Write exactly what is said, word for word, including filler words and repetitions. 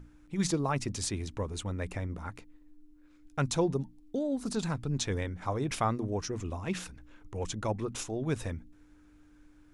He was delighted to see his brothers when they came back, and told them all that had happened to him, how he had found the water of life and brought a goblet full with him.